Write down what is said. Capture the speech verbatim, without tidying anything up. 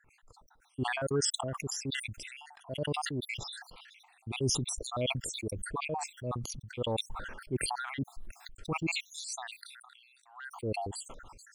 Virus prophecy contained all truths. They subscribed to a twelve-month bill which had twenty percent of the